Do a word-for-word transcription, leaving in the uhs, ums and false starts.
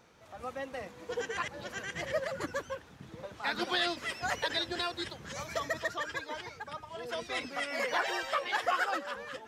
Kalma bente. Gago pa yung tagalin nyo na ako dito. Zombie to zombie, gani. Baka makulang zombie.